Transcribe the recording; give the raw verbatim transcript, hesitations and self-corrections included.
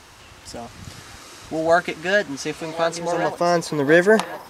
So we'll work it good and see if we can find some more relics. Some finds from the river.